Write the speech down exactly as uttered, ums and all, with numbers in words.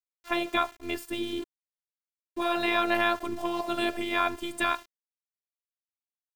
ให้กับเมสซี่ว่าแล้วนะฮะคุณพ่อก็เลยพยายามที่จะ